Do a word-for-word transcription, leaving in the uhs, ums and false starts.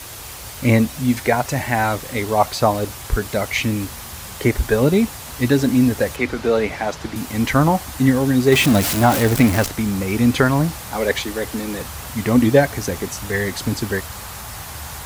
And you've got to have a rock solid production capability. It doesn't mean that that capability has to be internal in your organization. Like, not everything has to be made internally. I would actually recommend that you don't do that, because that gets very expensive very